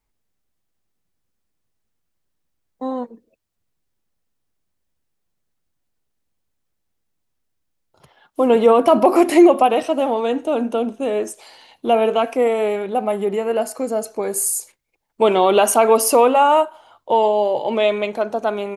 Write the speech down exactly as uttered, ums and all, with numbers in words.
Mm, Bueno, yo tampoco tengo pareja de momento, entonces la verdad que la mayoría de las cosas, pues, bueno, las hago sola o, o me, me encanta también